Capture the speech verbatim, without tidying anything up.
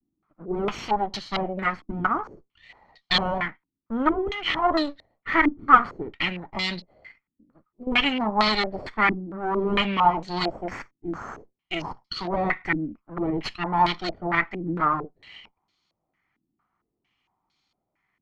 Listen to say enough enough. And knowing how to, how to pass it and, and letting a writer describe when my voice is, is, is correct and when it's grammatically correct and no.